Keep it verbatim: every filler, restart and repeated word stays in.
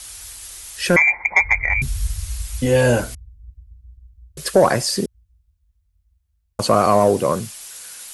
Show. Yeah. Twice. I was like, oh, hold on.